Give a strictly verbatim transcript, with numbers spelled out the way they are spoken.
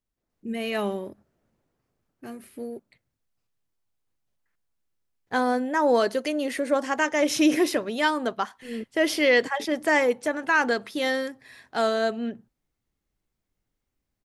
没有。班夫。嗯，那我就跟你说说它大概是一个什么样的吧。嗯就是它是在加拿大的偏呃嗯